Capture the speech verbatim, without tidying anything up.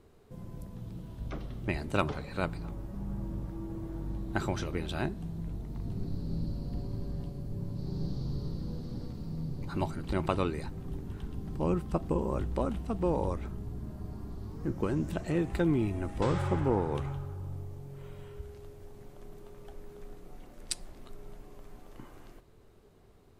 Venga, entramos aquí, rápido. Es como se lo piensa, ¿eh? Vamos, que nos tenemos para todo el día. Por favor, por favor. Encuentra el camino, por favor.